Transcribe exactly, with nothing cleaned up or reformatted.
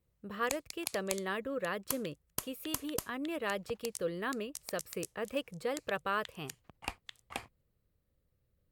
भारत के तमिलनाडु राज्य में किसी भी अन्य राज्य की तुलना में सबसे अधिक जलप्रपात हैं।